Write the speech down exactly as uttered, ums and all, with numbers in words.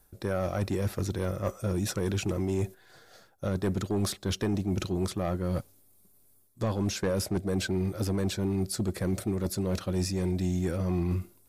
der I D F, also der äh, israelischen Armee, äh, der Bedrohungs-, der ständigen Bedrohungslage, warum schwer ist, mit Menschen, also Menschen zu bekämpfen oder zu neutralisieren, die ähm,